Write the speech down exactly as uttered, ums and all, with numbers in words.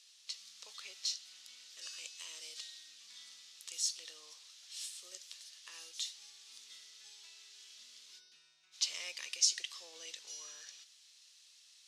pocket, and I added this little flip out tag, I guess you could call it, or